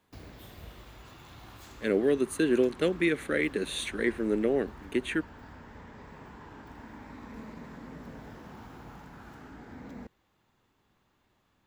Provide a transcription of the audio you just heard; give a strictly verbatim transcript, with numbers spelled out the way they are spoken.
In a world that's digital, don't be afraid to stray from the norm. Get your